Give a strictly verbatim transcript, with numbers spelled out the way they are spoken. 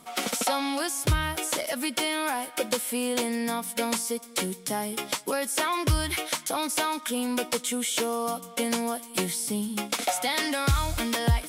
Some will smile, say everything right, but the feeling off, don't sit too tight. Words sound good, don't sound clean, but the truth show up in what you've seen. Stand around when the lights